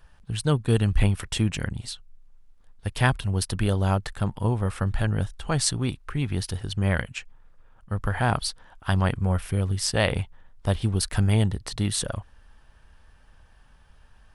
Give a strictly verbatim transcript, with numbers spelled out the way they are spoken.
There's no good in paying for two journeys. The captain was to be allowed to come over from Penrith twice a week previous to his marriage, or perhaps I might more fairly say that he was commanded to do so.